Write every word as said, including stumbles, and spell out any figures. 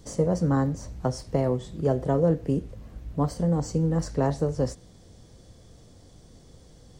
Les seves mans, els peus i el trau del pit mostren els signes clars dels estels.